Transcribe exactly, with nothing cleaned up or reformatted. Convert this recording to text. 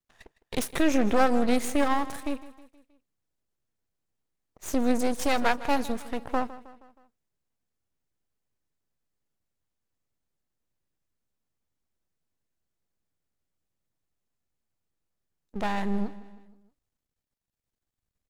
Est-ce que je dois vous laisser rentrer? Si vous étiez à ma place, vous ferez quoi? Bah non.